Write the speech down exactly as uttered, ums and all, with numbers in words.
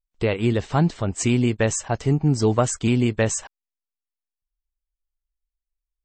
Der Elefant von Celebes hat hinten sowas Gelebes.